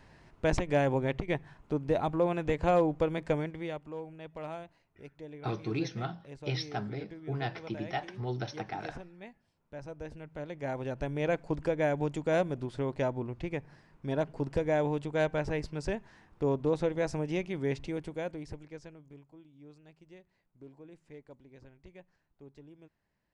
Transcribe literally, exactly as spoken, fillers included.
पैसे गायब हो गए। ठीक है, तो आप लोगों ने देखा ऊपर में कमेंट भी आप लोगों ने पढ़ा, एक Telegram. El turisme és també una activitat molt destacada. में पैसा दस मिनट पहले गायब हो जाता है। मेरा खुद का गायब हो चुका है, मैं दूसरे को क्या बोलूँ। ठीक है, मेरा खुद का गायब हो चुका है पैसा इसमें से, तो दो सौ रुपया समझिए कि वेस्ट ही हो चुका है। तो इस एप्लीकेशन में बिल्कुल यूज़ ना कीजिए, बिल्कुल ही फेक एप्लीकेशन है। ठीक है, तो चलिए मैं